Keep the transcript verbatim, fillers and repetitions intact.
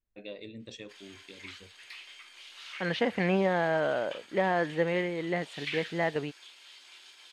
حاجة ايه اللي انت شايفه فيها بالظبط؟ انا شايف ان هي لها زمايل، لها سلبيات لها ايجابيات.